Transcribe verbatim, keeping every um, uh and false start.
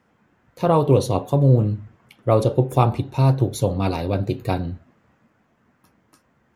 ถ้าเราตรวจสอบข้อมูลเราจะพบความผิดพลาดถูกส่งมาหลายวันติดกัน